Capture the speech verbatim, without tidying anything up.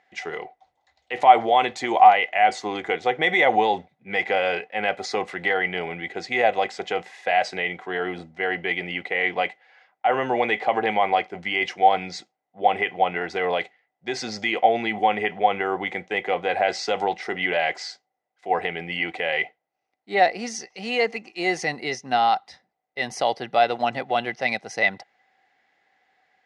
true. If I wanted to, I absolutely could. It's like, maybe I will make a an episode for Gary Newman, because he had, like, such a fascinating career. He was very big in the U K. Like, I remember when they covered him on, like, the V H one's one-hit wonders, they were like, this is the only one-hit wonder we can think of that has several tribute acts for him in the U K. Yeah, he's he, I think, is and is not insulted by the one-hit wonder thing at the same time.